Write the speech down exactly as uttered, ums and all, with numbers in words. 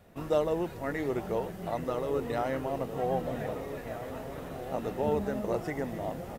அந்த அளவு பணிவு இருக்கோ அந்த அளவு நியாயமான கோபமும். அந்த கோபத்தின் ரசிகன் தான்.